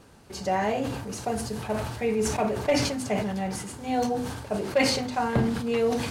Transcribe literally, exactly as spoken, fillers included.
Today, response to pub previous public questions taken on notice is nil. Public question time, nil.